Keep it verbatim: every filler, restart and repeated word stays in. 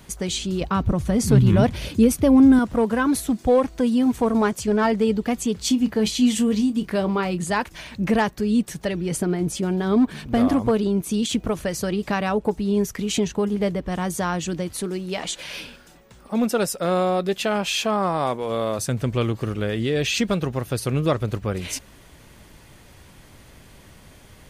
și a profesorilor. Mm-hmm. Este un program suport informațional de educație civică și juridică, mai exact, gratuit, trebuie să menționăm, da. pentru părinții și profesorii care au copiii înscriși în școlile de pe raza județului Iași. Am înțeles. Deci așa se întâmplă lucrurile. E și pentru profesori, nu doar pentru părinți.